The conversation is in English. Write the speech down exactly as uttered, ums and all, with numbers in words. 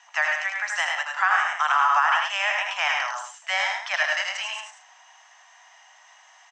thirty-three percent with Prime on all body care and candles. Then get a fifteen